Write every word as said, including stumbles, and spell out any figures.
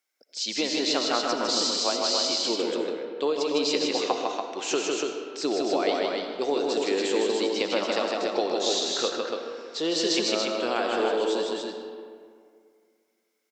即便是像他这么喜欢写作的人，都会经历写得不好、不顺、自我怀疑，又或者是觉得说自己天分好像不够的时刻。这些事情呢，对他来说都是